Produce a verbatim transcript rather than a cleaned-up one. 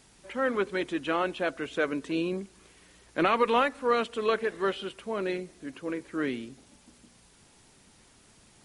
Turn with me to John chapter seventeen, and I would like for us to look at verses twenty through twenty-three.